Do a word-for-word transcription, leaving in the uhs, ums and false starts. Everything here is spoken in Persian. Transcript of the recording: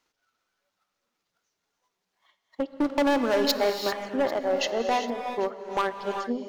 فکر می‌کنم رایج‌ترین محصول ارائه‌شده در نتورک مارکتینگ